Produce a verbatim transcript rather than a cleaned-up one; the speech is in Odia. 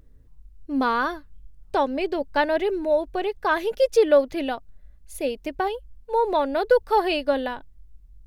ମା', ତମେ ଦୋକାନରେ ମୋ ଉପରେ କାହିଁକି ଚିଲ୍ଲଉଥିଲ? ସେଇଥିପାଇଁ ମୋ' ମନଦୁଃଖ ହେଇଗଲା ।